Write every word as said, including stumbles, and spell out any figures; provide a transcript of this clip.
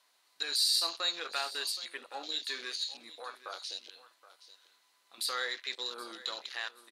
There's something about this, you can only do this in the Orcbox engine. I'm sorry, people who don't have